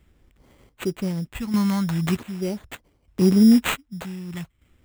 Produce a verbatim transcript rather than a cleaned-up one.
C'était un pur moment de découverte et limite de la